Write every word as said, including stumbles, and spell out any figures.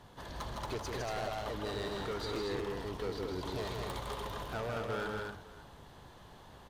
gets caught, and then it goes here and goes into the tank. However,